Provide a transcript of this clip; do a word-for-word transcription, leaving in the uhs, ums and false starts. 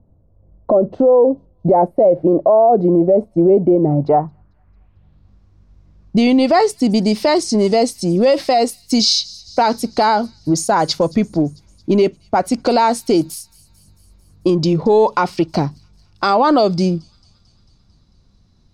control diasef in all di university wey dey Naija. Di university be di first university wey first teach practical research for pipo in a particular state in di whole Africa, and one of di